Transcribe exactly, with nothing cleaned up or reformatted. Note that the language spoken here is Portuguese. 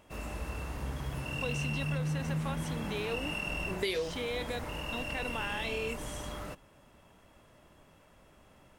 Foi esse dia pra você, você falou assim, deu. Deu. Chega, não quero mais.